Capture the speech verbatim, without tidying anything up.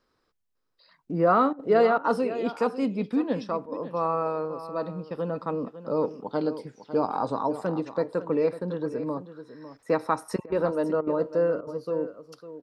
Ja, ja, ja. Also ich glaube, die, die Bühnenschau war, soweit ich mich erinnern kann, äh, relativ, ja, also aufwendig, spektakulär. Ich finde das immer sehr faszinierend, wenn da Leute, also so